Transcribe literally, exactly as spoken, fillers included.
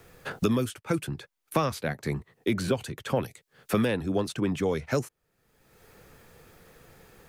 The most potent, fast-acting, exotic tonic for men who wants to enjoy health.